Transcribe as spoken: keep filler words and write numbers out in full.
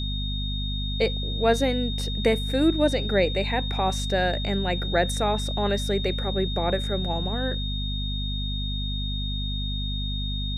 it wasn't, the food wasn't great. They had pasta and like red sauce. Honestly, they probably bought it from Walmart.